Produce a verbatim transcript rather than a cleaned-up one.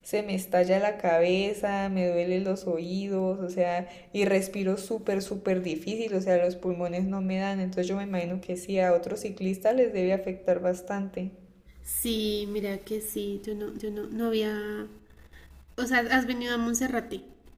Se me estalla la cabeza, me duelen los oídos, o sea, y respiro súper, súper difícil, o sea, los pulmones no me dan, entonces yo me imagino que sí, a otros ciclistas les debe afectar bastante. Sí, mira que sí, yo no, yo no, no había... O sea, ¿has venido a Monserrate?